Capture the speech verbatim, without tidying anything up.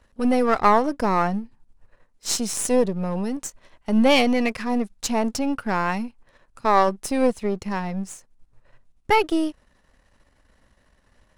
When they were all gone, she stood a moment, and then, in a kind of chanting cry, called two or three times, "Peggy!"